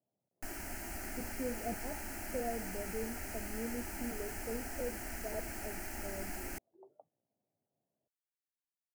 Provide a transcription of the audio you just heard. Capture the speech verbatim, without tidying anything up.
It is an upscale bedroom community located west of Melbourne.